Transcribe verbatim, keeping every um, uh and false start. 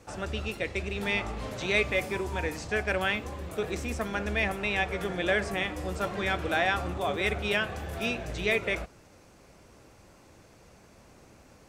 बासमती की कैटेगरी में GI tag के रूप में रजिस्टर करवाएं। तो इसी संबंध में हमने यहाँ के जो मिलर्स हैं उन सबको यहाँ बुलाया, उनको अवेयर किया कि जीआई टैग